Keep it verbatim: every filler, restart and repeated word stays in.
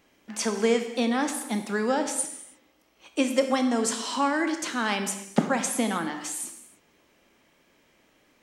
to live in us and through us is that when those hard times press in on us,